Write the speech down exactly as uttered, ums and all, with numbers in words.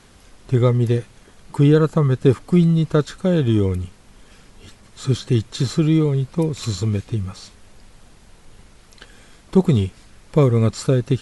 手紙で悔い改めて福音に立ち返るように、そして一致するようにと進めています。特にパウロが伝えてき